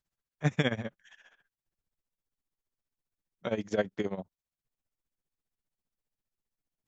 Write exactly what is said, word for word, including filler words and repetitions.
Ouais, exactement.